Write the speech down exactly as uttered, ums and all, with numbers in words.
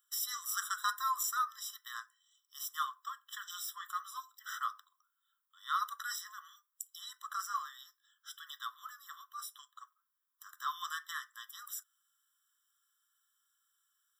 Сил захохотал сам на себя и снял тотчас же свой камзол и шапку. Но я погрозил ему и показал вид, что недоволен его поступком. Тогда он опять надел